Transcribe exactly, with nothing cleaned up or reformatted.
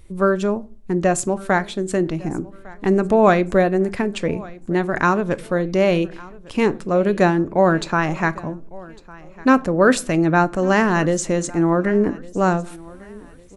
Virgil, and decimal fractions into him, and the boy, bred in the country, never out of it for a day, can't load a gun or tie a hackle. Not the worst thing about the lad is his inordinate love